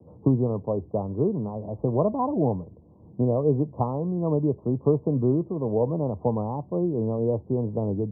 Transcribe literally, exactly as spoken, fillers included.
who's going to replace John Gruden. I, I said, what about a woman? You know, is it time, you know, maybe a three-person booth with a woman and a former athlete? You know, E S P N's done a good